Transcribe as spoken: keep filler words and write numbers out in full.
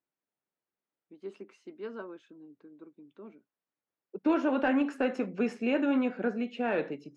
Ведь если к себе завышенные, то и к другим тоже. Тоже вот они, кстати, в исследованиях различают эти